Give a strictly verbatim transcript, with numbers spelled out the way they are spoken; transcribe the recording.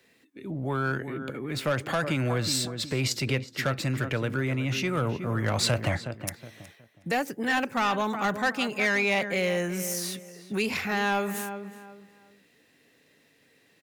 Were, as far as parking, was space to get trucks in for delivery any issue, or, or were you all set there? That's not a problem. Our parking area is, we have